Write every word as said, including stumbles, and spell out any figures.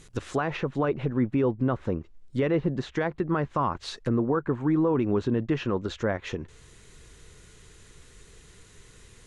The flash of light had revealed nothing, yet it had distracted my thoughts, and the work of reloading was an additional distraction.